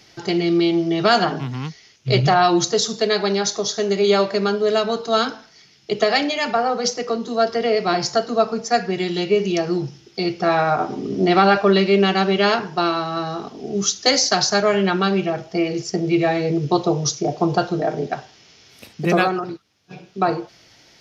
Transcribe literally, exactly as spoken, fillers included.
hemen badan. Uh-huh. Eta uste zutenak baina askoz jende gehiago eman duela botoa, eta gainera badao beste kontu bat ere, ba, estatu bakoitzak bere legedia du. Eta Nevadako legeen arabera, ba, ustez azaroaren hamabira arte heltzen diraen boto guztia, kontatu behar dira. Dena... Bai.